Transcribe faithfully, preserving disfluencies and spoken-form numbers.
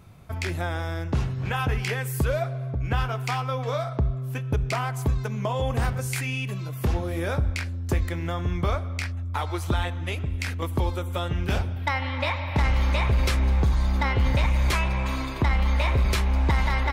behind. Not a yes sir, not a follower. Fit the box, fit the mold, have a seat in the foyer. Take a number. I was lightning before the thunder. Thunder, thunder, thunder.